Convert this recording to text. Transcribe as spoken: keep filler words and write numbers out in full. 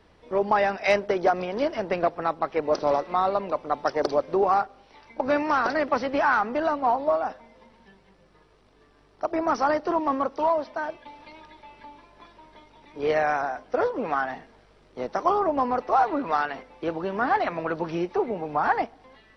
Rumah yang ente jaminin, ente nggak pernah pakai buat sholat malam, nggak pernah pakai buat duha. Bagaimana ya, pasti diambil lah sama Allah lah. Tapi masalah itu rumah mertua Ustaz. Ya, terus gimana? Ya, tak kalau rumah mertua gimana? Ya bagaimana? Emang udah begitu, bagaimana?